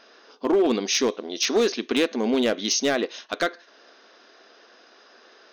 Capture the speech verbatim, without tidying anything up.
ровным счетом ничего, если при этом ему не объясняли, а как